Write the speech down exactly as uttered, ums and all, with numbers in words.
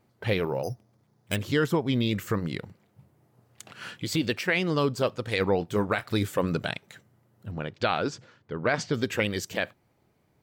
payroll, and here's what we need from you. You see, the train loads out the payroll directly from the bank. And when it does, the rest of the train is kept